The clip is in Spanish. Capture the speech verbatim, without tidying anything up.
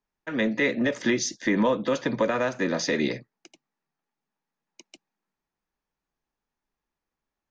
Finalmente, Netflix firmó dos temporadas de la serie.